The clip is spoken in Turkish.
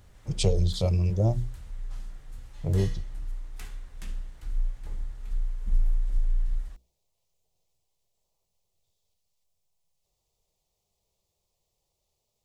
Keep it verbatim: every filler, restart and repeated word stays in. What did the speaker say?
Bu çayın sonunda. Evet.